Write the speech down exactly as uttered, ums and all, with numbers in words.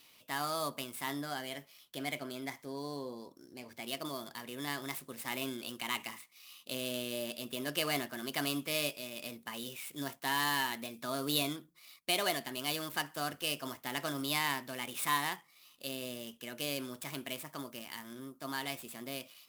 He estado pensando, a ver, ¿qué me recomiendas tú? Me gustaría como abrir una, una sucursal en, en Caracas. Eh, entiendo que, bueno, económicamente eh, el país no está del todo bien, pero bueno, también hay un factor que como está la economía dolarizada, eh, creo que muchas empresas como que han tomado la decisión de,